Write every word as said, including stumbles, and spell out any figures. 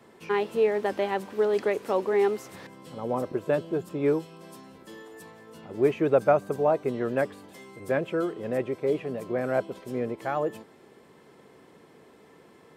I hear that they have really great programs. And I want to present this to you. I wish you the best of luck in your next venture in education at Grand Rapids Community College.